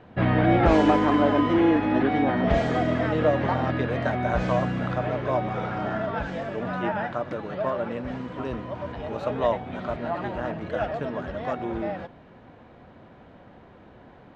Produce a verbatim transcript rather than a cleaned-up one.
วันนี้เรามาทำอะไรกันที่อยุธยาวันนี้เรามาเปลี่ยนบรรยากาศการซ้อมนะครับแล้วก็มาลงทีมนะครับโดยเฉพาะเราเน้นผู้เล่นตัวสำรองนะครับที่ให้มีการเคลื่อนไหวแล้วก็ดู